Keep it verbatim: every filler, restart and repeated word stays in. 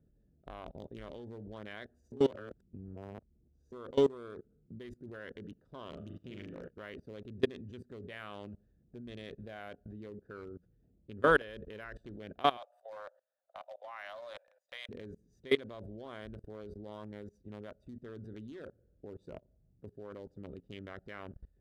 uh, you know, over one x, or or over basically where it become, became inverted, right? So like it didn't just go down the minute that the yield curve inverted. It actually went up for uh, a while and stayed, stayed above one for as long as, you know, about two thirds of a year or so before it ultimately came back down